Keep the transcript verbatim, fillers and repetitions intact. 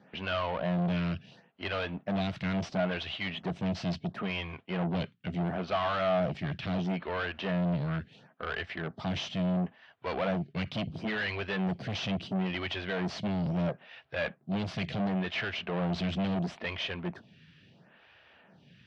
know, and uh, you know, in, in Afghanistan, there's a huge differences between, you know, what if you're Hazara, if you're Tajik origin, or or if you're Pashtun. But what I, I keep hearing within the Christian community, which is very small, that that once they come in the church doors, there's no distinction between